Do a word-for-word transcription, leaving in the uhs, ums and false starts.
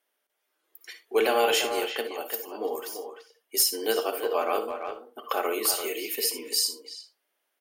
Walaɣ arrac-nni yeqqim ɣef tmurt, isenned ɣef uɣrab, aqerruy-is gar yifassen-is.